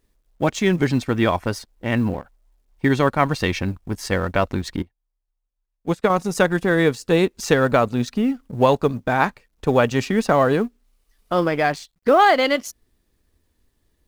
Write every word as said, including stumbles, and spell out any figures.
what she envisions for the office, and more. Here's our conversation with Sarah Godlewski. Wisconsin Secretary of State, Sarah Godlewski, welcome back to Wedge Issues. How are you? Oh my gosh, good. And it's